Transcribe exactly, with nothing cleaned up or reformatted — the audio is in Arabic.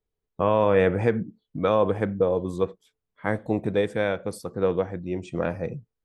اه يعني بحب اه بحب اه بالظبط، حاجة تكون كده إيه فيها قصة كده والواحد يمشي معاها يعني.